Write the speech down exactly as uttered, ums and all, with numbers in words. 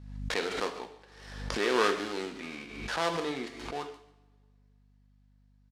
Okay, let's go. Today we're doing the comedy sport